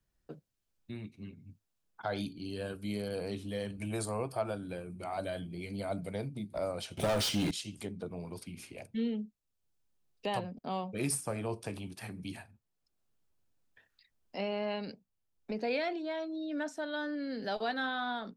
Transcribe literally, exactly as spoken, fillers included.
م- م- حقيقي بي... ال- البليزرات على ال... على ال... يعني على البنات بيبقى شكلها شيك شيك جدا ولطيف يعني. امم طب فعلا اه. ايه ستايلات تانية بتحبيها؟ آم، متهيألي يعني مثلا لو انا